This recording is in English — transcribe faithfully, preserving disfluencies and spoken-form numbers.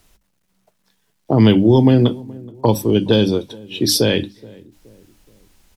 "I'm a woman of the desert," she said.